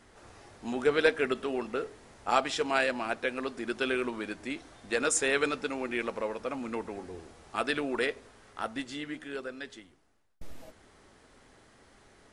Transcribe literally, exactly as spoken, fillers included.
മുഖവിലക്കെടുത്തുകൊണ്ട് ആവശ്യമായ മാറ്റങ്ങളും തിരുത്തലുകളും വരുത്തി ജനസേവനത്തിനു വേണ്ടിയുള്ള പ്രവർത്തനം മുന്നോട്ട് കൊണ്ടുപോകും. അതിലൂടെ അതിജീവിക്കുക തന്നെ ചെയ്യും.